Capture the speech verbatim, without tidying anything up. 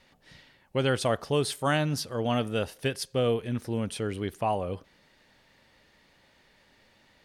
whether it's our close friends or one of the Fitspo influencers we follow.